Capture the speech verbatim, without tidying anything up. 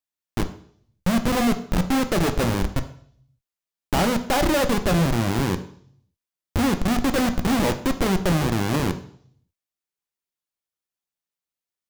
이 사람을 바꾸었다고 했잖아요. 나를 따르야 됐단 말이에요. 그 이 세상에 돈이 없겠다고 했단 말이에요.